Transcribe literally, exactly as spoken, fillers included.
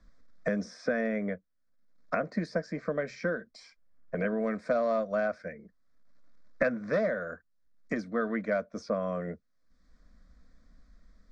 and sang, "I'm too sexy for my shirt." And everyone fell out laughing. And there is where we got the song